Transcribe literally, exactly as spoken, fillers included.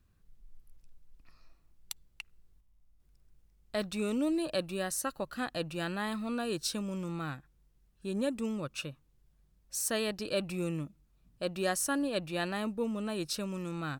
aduonu ne aduasa kɔka aduanan ho na yɛkyɛ mu num a yɛnya dunwɔtwe. Sɛ yɛde aduonu, aduasa ne aduanan bɔ mu na yɛkyɛ mu num a